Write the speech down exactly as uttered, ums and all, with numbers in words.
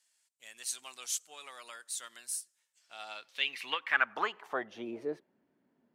And this is one of those spoiler alert sermons. Uh, things look kind of bleak for Jesus.